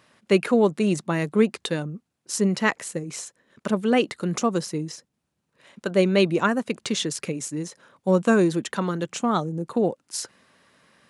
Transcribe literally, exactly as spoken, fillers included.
They called these by a Greek term, syntaxes, but of late controversies. But they may be either fictitious cases or those which come under trial in the courts.